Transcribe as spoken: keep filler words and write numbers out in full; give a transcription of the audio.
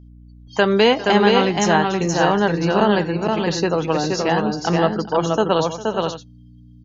També hem analitzat fins a on arriba la identificació dels valencians amb la proposta de les